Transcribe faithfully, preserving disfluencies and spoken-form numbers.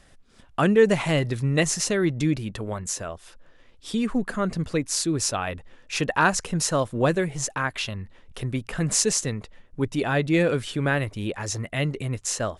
Under the head of necessary duty to oneself, he who contemplates suicide should ask himself whether his action can be consistent with the idea of humanity as an end in itself.